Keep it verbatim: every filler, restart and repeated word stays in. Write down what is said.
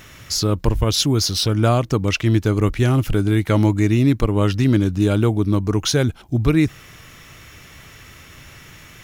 Së përfaqësuese së lartë të Bashkimit Evropian, Federica Mogherini, për vazhdimin e dialogut në Bruksel, u bëri